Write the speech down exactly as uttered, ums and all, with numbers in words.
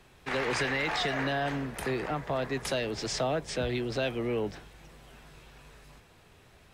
It was an edge, and um, the umpire did say it was a side, so he was overruled.